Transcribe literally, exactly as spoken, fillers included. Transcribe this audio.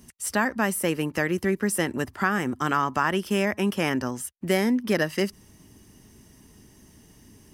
Start by saving thirty-three percent with Prime on all body care and candles. Then get a fifty